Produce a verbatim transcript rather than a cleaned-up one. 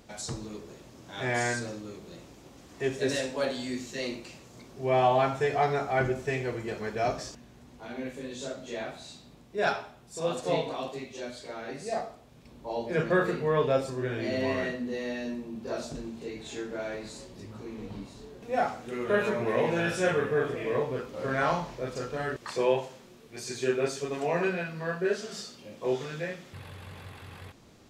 Absolutely. Absolutely. And, if and then what do you think? Well, I'm think I'm not, I would think I would get my ducks. I'm gonna finish up Jeff's. Yeah. So let's I'll go. Take, I'll take Jeff's guys. Yeah. All in a perfect world, that's what we're gonna do tomorrow. And then Dustin takes your guys to clean the geese. Yeah. Perfect world, and it's never a perfect world, but for now, that's our target. So this is your list for the morning, and we're in business. Opening day.